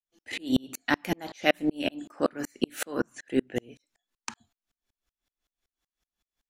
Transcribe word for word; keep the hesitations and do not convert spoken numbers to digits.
pryd ac yna trefnu ein cwrdd i ffwrdd rhywbryd.